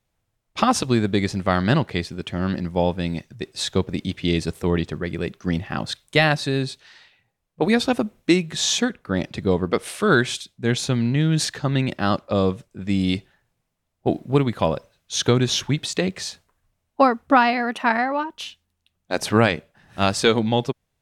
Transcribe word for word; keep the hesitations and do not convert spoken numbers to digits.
possibly the biggest environmental case of the term, involving the scope of the E P A's authority to regulate greenhouse gases. But we also have a big CERT grant to go over. But first, there's some news coming out of the, what do we call it? SCOTUS sweepstakes? Or Breyer Retire Watch? That's right. Uh, so multiple